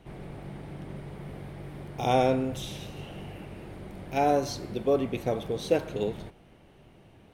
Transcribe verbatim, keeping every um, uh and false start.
And as the body becomes more settled,